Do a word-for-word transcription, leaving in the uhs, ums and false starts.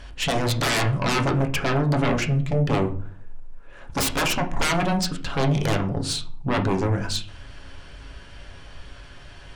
She has done all that maternal devotion can do. The special providence of tiny animals will do the rest.